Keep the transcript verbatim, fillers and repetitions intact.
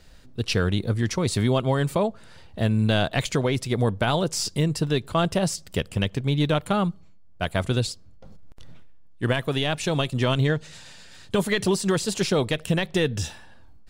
the charity of your choice. If you want more info and uh, extra ways to get more ballots into the contest, get connected media dot com. Back after this. You're back with the App Show. Mike and John here. Don't forget to listen to our sister show, Get Connected.